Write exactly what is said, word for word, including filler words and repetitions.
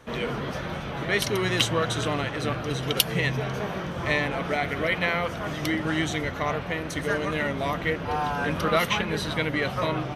Do. So basically, the way this works is on a is, on, is with a pin and a bracket. Right now, we were using a cotter pin to go in there and lock it. In production, this is going to be a thumb.